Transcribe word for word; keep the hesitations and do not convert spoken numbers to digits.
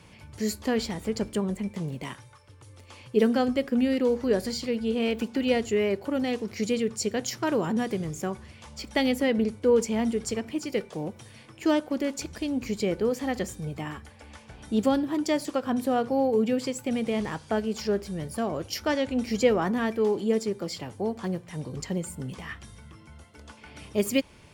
부스터샷을 접종한 상태입니다. 이런 가운데 금요일 오후 여섯 시를 기해 빅토리아주의 코로나십구 규제 조치가 추가로 완화되면서 식당에서의 밀도 제한 조치가 폐지됐고 큐알코드 체크인 규제도 사라졌습니다. 입원 환자 수가 감소하고 의료 시스템에 대한 압박이 줄어들면서 추가적인 규제 완화도 이어질 것이라고 방역당국은 전했습니다. 에스비에스